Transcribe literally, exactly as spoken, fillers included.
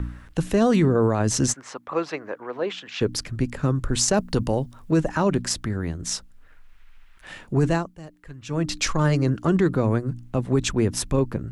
The failure arises in supposing that relationships can become perceptible without experience, without that conjoint trying and undergoing of which we have spoken.